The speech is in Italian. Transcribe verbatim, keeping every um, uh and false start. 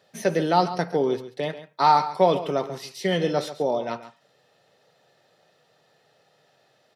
dell'Alta Corte ha accolto la posizione della scuola